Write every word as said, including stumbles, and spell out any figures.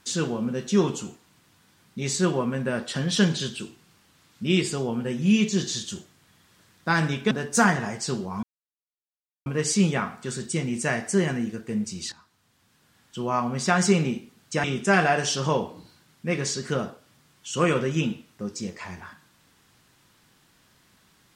是我们的救主，你是我们的成圣之主，你也是我们的医治之主，但你更的再来之王。我们的信仰就是建立在这样的一个根基上。主啊，我们相信你，将你再来的时候，那个时刻所有的印都揭开了。